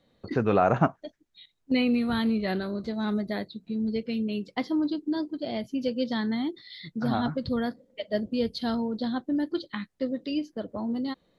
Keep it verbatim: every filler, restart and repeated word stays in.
उससे दुलारा। नहीं नहीं, वहां नहीं जाना मुझे, वहां मैं जा चुकी हूँ, मुझे कहीं नहीं। अच्छा, मुझे ना कुछ ऐसी जगह जाना है जहाँ हाँ। पे थोड़ा वेदर भी अच्छा हो, जहाँ पे मैं कुछ एक्टिविटीज कर पाऊँ। मैंने